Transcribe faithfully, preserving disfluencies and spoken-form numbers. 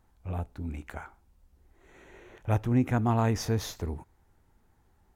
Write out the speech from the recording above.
Latunika. Latunika mala aj sestru.